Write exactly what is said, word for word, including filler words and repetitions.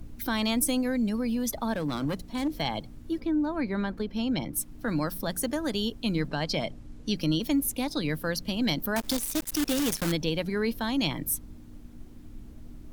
Financing your new or used auto loan with PenFed, you can lower your monthly payments for more flexibility in your budget. You can even schedule your first payment for up to sixty days from the date of your refinance.